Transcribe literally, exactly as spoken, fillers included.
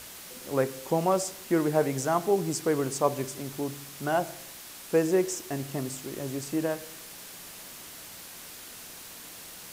like commas. Here we have example. His favorite subjects include math, physics, and chemistry. As you see that,